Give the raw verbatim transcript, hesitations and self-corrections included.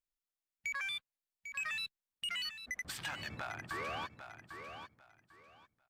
Standing by. Standing by.